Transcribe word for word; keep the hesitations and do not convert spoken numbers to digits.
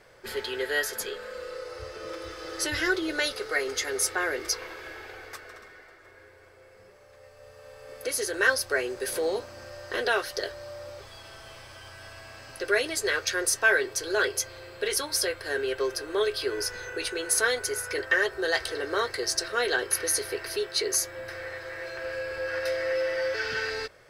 University. So how do you make a brain transparent? This is a mouse brain before and after. The brain is now transparent to light, but it's also permeable to molecules, which means scientists can add molecular markers to highlight specific features.